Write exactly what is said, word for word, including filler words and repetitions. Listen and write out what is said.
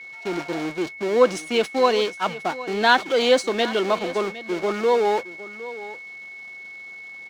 celebreji to wodi sefore abba natudo yeso mellol mako gol gollowo